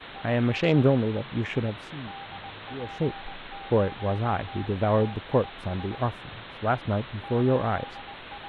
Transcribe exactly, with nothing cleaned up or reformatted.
I am ashamed only that you should have seen real shape, for it was I who devoured the corpse on the Orpheus last night before your eyes.